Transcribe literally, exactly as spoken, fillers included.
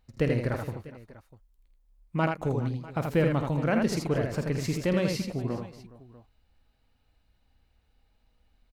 Telegrafo. Marconi afferma con grande sicurezza che il sistema è sicuro.